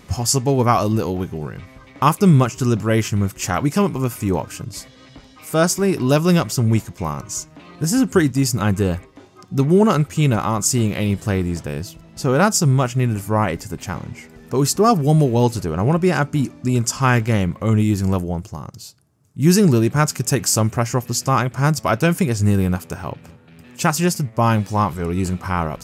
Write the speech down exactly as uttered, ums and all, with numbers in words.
possible without a little wiggle room. After much deliberation with chat, we come up with a few options. Firstly, leveling up some weaker plants. This is a pretty decent idea. The walnut and peanut aren't seeing any play these days, so it adds some much needed variety to the challenge. But we still have one more world to do, and I want to be able to beat the entire game only using level one plants. Using lily pads could take some pressure off the starting pads, but I don't think it's nearly enough to help. Chat suggested buying plant food or using power-ups,